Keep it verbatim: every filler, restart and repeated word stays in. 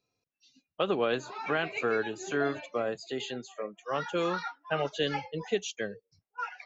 Otherwise, Brantford is served by stations from Toronto, Hamilton and Kitchener.